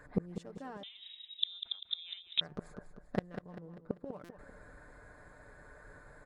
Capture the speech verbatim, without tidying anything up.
and you shall die. And not one moment before.